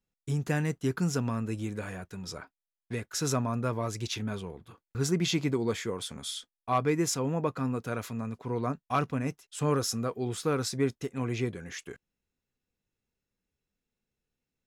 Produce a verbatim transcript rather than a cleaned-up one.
İnternet yakın zamanda girdi hayatımıza ve kısa zamanda vazgeçilmez oldu. Hızlı bir şekilde ulaşıyorsunuz. A B D Savunma Bakanlığı tarafından kurulan ARPANET sonrasında uluslararası bir teknolojiye dönüştü.